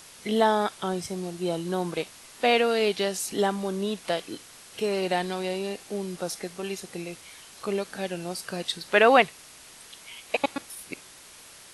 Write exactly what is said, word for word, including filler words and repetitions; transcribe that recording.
la, ay, se me olvida el nombre, pero ella es la monita que era novia de un basquetbolista que le colocaron los cachos, pero bueno.